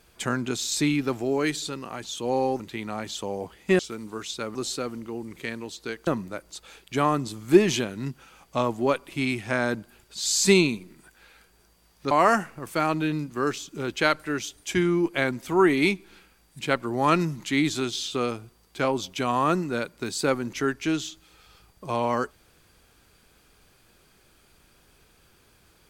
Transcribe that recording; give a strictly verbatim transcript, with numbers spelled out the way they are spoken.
turned to see the voice, and I saw, I saw him. In verse seven, the seven golden candlesticks. That's John's vision of what he had seen. The are found in verse uh, chapters two and three. In chapter one, Jesus uh, tells John that the seven churches are